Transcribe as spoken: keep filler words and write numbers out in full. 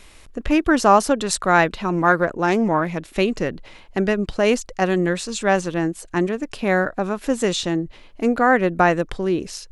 The papers also described how Margaret Langmore had fainted and been placed at a nurse's residence under the care of a physician and guarded by the police.